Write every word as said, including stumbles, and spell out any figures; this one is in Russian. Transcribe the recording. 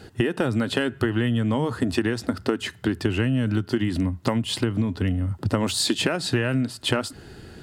И это означает появление новых интересных точек притяжения для туризма, в том числе внутреннего. Потому что сейчас реальность часто